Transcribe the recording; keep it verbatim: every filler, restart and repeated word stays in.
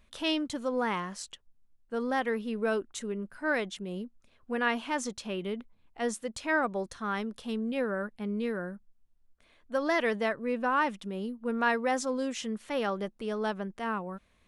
came to the last, the letter he wrote to encourage me when I hesitated as the terrible time came nearer and nearer. The letter that revived me when my resolution failed at the eleventh hour.